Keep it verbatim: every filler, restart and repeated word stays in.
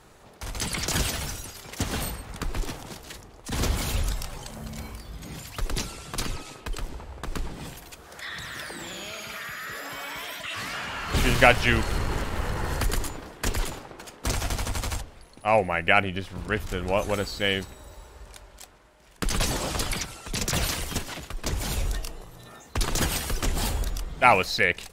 She just got juke. Oh my god, he just rifted. What what a save. That was sick.